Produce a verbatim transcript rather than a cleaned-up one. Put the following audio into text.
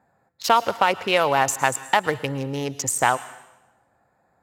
Shopify P O S has everything you need to sell.